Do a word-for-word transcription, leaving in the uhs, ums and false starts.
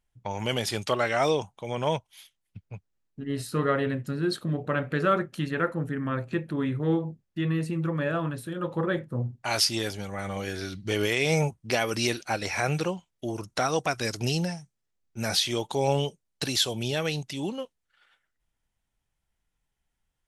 Hombre, me siento halagado, ¿cómo no? Listo, Gabriel. Entonces, como para empezar, quisiera confirmar que tu hijo tiene síndrome de Down. ¿Estoy en lo correcto? Así es, mi hermano. El bebé Gabriel Alejandro Hurtado Paternina nació con trisomía veintiuno.